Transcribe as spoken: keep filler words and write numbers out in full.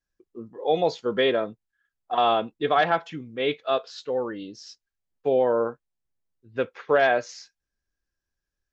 almost verbatim, um, if I have to make up stories for the press